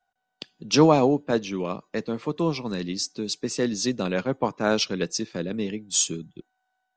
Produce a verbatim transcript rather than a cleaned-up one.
João Padua est un photojournaliste spécialisé dans les reportages relatifs à l'Amérique du Sud.